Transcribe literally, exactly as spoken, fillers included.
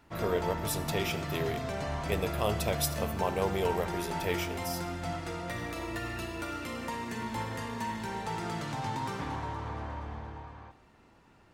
in representation theory in the context of monomial representations.